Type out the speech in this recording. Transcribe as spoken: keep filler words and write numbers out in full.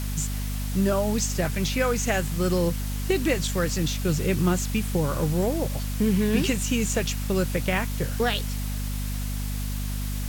knows stuff, and she always has little tidbits for us, and she goes, it must be for a role, mm-hmm. because he's such a prolific actor. Right.